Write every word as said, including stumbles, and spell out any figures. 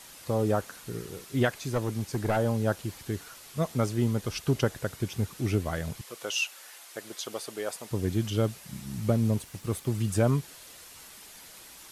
to, jak, jak ci zawodnicy grają, jakich tych, no nazwijmy to, sztuczek taktycznych używają. I to też jakby trzeba sobie jasno powiedzieć, że będąc po prostu widzem,